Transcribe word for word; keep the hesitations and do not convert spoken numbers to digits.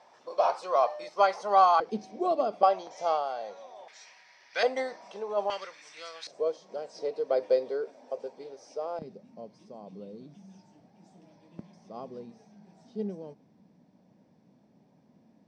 Boxer up. It's my Sarah. It's Robot Funny time. Bender, can we was not centered by Bender on the field side of Sawblaze. Sawblaze, can we